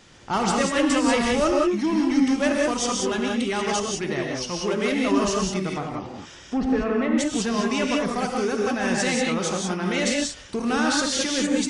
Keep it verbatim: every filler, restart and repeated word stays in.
Als deu anys a l'iPhone i un youtuber força polèmic que ja el descobrireu. Segurament no l'heu sentit a parlar. Posteriorment ens posem al dia pel que fa a l'actualitat penedesenca. Una setmana més, tornar a la secció més vista